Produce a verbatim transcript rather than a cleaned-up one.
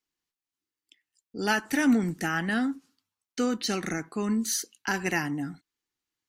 La tramuntana tots els racons agrana.